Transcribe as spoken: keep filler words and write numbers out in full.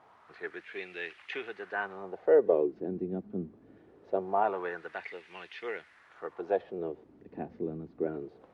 here between the Tuatha De Danann and the Firbolgs, ending up in some mile away in the Battle of Moytura for possession of the castle and its grounds.